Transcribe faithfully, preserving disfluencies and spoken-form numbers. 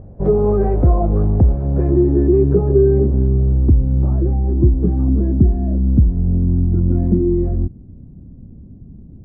Tous les autres, c'est l'idée connue. Allez vous faire baiser.